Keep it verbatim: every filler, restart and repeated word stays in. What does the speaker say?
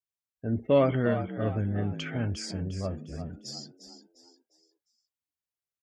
and thought her of an entrancing loveliness.